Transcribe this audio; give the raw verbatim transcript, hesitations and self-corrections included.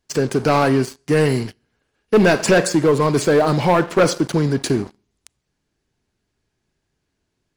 and to die is gain. In that text, he goes on to say, I'm hard pressed between the two.